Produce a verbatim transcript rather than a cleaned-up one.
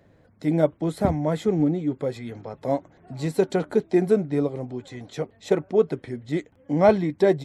Tinga posa mashur muni yupashi yambatang. Jisa charka tenzan delagran buchin chak. Sharpota pibji. Nga lita